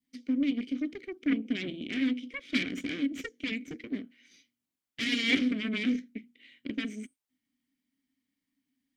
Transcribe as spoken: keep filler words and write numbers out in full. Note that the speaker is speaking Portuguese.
Tipo, amiga, que roupa que eu ponho pra ir? Ah, o que que eu faço? Ah, não sei o que, não sei o que lá. Aí eu, né? Eu faço